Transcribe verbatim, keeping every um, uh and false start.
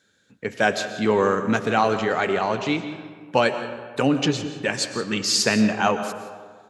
if that's your methodology or ideology, but don't just desperately send out